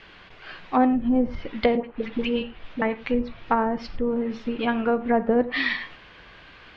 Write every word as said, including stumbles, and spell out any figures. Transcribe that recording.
On his death, the titles passed to his younger brother,